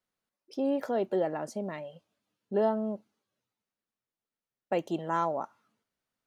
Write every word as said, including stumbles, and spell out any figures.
พี่เคยเตือนแล้วใช่ไหมเรื่องไปกินเหล้าอะ